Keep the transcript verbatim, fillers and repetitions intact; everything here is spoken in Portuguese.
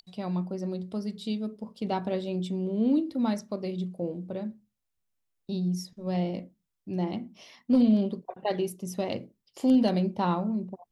que é uma coisa muito positiva, porque dá pra gente muito mais poder de compra, e isso é, né, num mundo capitalista, isso é fundamental. Então,